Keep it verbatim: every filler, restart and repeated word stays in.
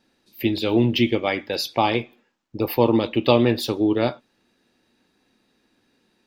fins a un gigabyte d'espai de forma totalment segura